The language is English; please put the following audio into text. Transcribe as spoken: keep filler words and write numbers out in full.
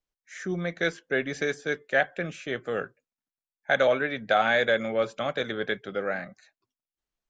Shoemaker's predecessor Captain Shepherd had already died and was not elevated to the rank.